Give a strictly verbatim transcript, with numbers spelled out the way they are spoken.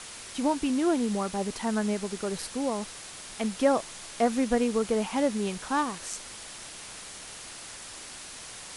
She won't be new anymore by the time I'm able to go to school. And guilt, everybody will get ahead of me in class.